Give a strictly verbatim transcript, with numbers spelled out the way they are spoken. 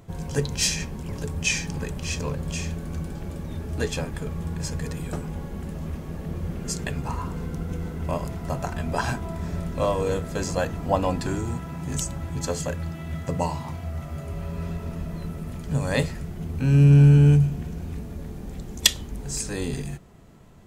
Lich, lich, lich, lich. Lich are good. It's a good hero. It's Ember. Well, not that Ember. Well, if it's like one on two, it's, it's just like the bar. Anyway, mm, let's see.